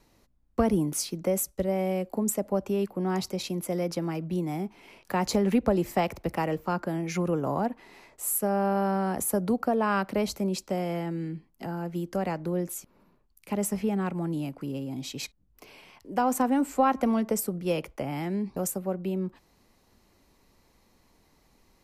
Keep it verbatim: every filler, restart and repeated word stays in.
părinți și despre cum se pot ei cunoaște și înțelege mai bine, ca acel ripple effect pe care îl fac în jurul lor să, să ducă la a crește niște uh, viitori adulți care să fie în armonie cu ei înșiși. Dar o să avem foarte multe subiecte, o să vorbim